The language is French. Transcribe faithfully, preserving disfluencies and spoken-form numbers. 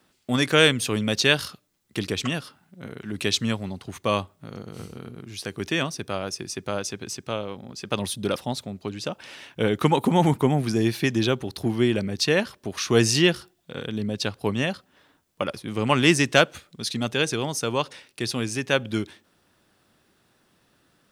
On est quand même sur une matière qu'est le cachemire. Euh, le cachemire, on n'en trouve pas euh, juste à côté. Hein. C'est pas, c'est, c'est pas, c'est, c'est pas, c'est pas dans le sud de la France qu'on produit ça. Euh, comment, comment, comment vous avez fait déjà pour trouver la matière, pour choisir euh, les matières premières? Voilà, c'est vraiment les étapes. Ce qui m'intéresse, c'est vraiment de savoir quelles sont les étapes de